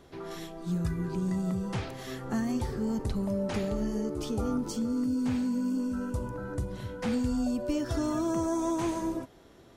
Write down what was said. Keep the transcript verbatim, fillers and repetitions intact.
有你爱和痛的天际，离别后